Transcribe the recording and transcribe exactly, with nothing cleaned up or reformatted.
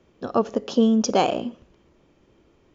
of the king today.